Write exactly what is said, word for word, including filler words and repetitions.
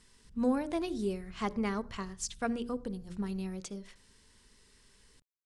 More than a year had now passed from the opening of my narrative.